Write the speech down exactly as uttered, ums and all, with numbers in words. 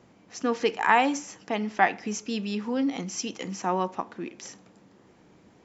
Snowflake Ice Pan Fried Crispy Bee Hoon and sweet and Sour Pork Ribs